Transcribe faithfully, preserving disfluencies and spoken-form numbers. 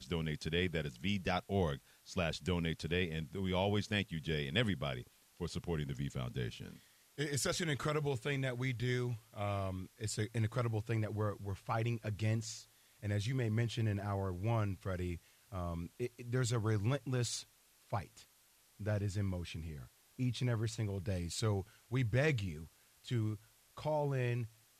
donate today. That is v.org slash donate today. And we always thank you, Jay, and everybody for supporting the V Foundation. It's such an incredible thing that we do. Um, it's a, an incredible thing that we're we're fighting against. And as you may mention in hour one, Freddie, um, it, it, there's a relentless fight that is in motion here each and every single day. So we beg you to call in,